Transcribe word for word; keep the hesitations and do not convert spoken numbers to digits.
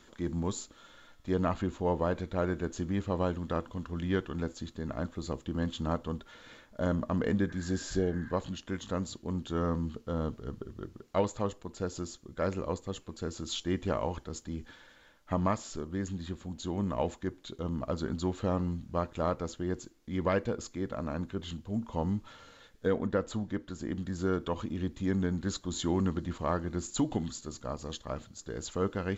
geben muss, die ja nach wie vor weite Teile der Zivilverwaltung dort kontrolliert und letztlich den Einfluss auf die Menschen hat. Und ähm, am Ende dieses ähm, Waffenstillstands- und ähm, äh, Austauschprozesses, Geiselaustauschprozesses steht ja auch, dass die Hamas wesentliche Funktionen aufgibt. Ähm, also insofern war klar, dass wir jetzt, je weiter es geht, an einen kritischen Punkt kommen. Äh, und dazu gibt es eben diese doch irritierenden Diskussionen über die Frage des Zukunfts des Gazastreifens. Der ist völkerrechtlich